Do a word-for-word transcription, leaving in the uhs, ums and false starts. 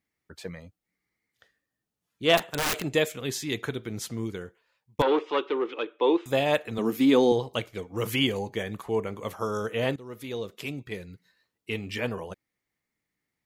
to me. Yeah, and I can definitely see it could have been smoother. Both like the like both that and the reveal, like the reveal again, quote unquote, of her, and the reveal of Kingpin in general. Like,